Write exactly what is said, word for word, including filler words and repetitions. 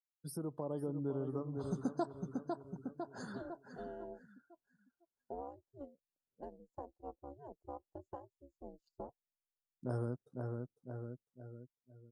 Bir sürü para gönderirdim. Evet, evet, evet, evet, evet.